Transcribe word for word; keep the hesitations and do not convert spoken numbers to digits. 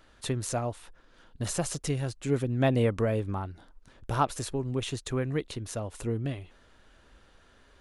to himself, "Necessity has driven many a brave man. Perhaps this one wishes to enrich himself through me."